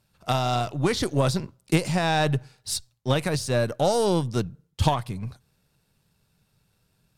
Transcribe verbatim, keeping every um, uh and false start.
Uh, wish it wasn't. It had, like I said, all of the talking